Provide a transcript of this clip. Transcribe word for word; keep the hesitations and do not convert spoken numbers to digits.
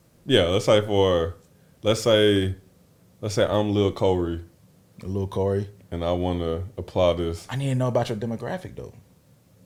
Yeah, let's say for, let's say, let's say I'm Lil Corey. Lil Corey. And I want to apply this. I need to know about your demographic, though.